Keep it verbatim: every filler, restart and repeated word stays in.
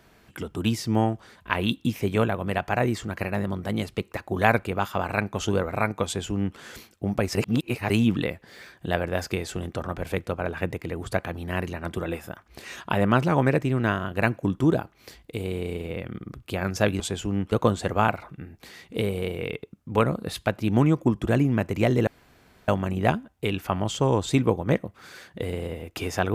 cicloturismo. Ahí hice yo la Gomera Paradis, una carrera de montaña espectacular que baja barrancos, sube barrancos, es un, un paisaje increíble. La verdad es que es un entorno perfecto para la gente que le gusta caminar y la naturaleza. Además, La Gomera tiene una gran cultura eh, que han sabido es un conservar. Eh, bueno, es patrimonio cultural inmaterial de la humanidad, el famoso silbo gomero, eh, que es algo